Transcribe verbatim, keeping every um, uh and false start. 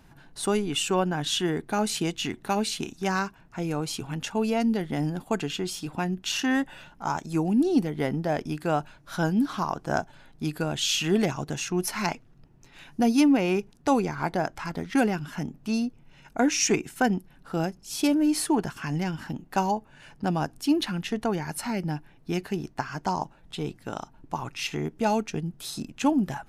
所以说呢，是高血脂、高血压，还有喜欢抽烟的人，或者是喜欢吃啊油腻的人的一个很好的一个食疗的蔬菜。那因为豆芽的它的热量很低，而水分和纤维素的含量很高，那么经常吃豆芽菜呢，也可以达到这个保持标准体重的